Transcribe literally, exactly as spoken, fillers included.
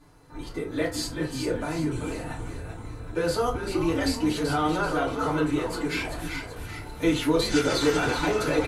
Ich den letzten hier bei mir. Besorgt mir die restlichen Hörner, dann kommen wir ins Geschäft. Ich wusste, dass wir ein Heilträger